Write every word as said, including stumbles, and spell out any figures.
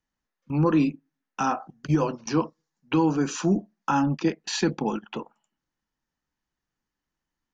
Morì a Bioggio, dove fu anche sepolto.